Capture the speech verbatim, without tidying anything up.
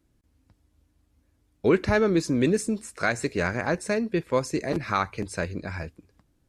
Oldtimer müssen mindestens dreißig Jahre alt sein, bevor sie ein H-Kennzeichen erhalten.